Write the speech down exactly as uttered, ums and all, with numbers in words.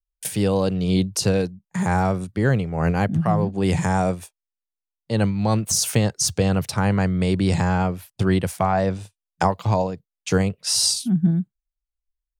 feel a need to have beer anymore. And I mm-hmm. probably have, in a month's fan, span of time, I maybe have three to five alcoholic drinks. Mm-hmm.